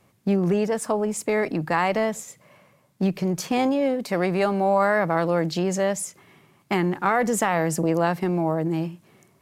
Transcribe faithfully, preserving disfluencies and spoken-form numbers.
You lead us, Holy Spirit. You guide us. You continue to reveal more of our Lord Jesus. And our desire is we love him more, and they